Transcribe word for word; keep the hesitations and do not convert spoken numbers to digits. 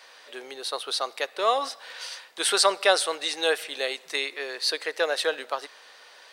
de mille neuf cent soixante-quatorze. De soixante-quinze à soixante-dix-neuf, il a été euh, secrétaire national du parti.